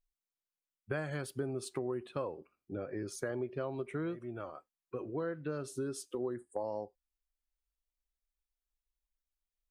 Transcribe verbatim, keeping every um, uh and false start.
That has been the story told. Now, is Sammy telling the truth? Maybe not. But where does this story fall